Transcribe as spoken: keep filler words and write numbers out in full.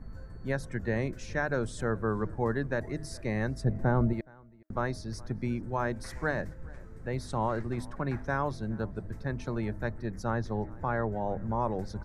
Yesterday, Shadow Server reported that its scans had found the devices to be widespread. They saw at least twenty thousand of the potentially affected Zyxel firewall models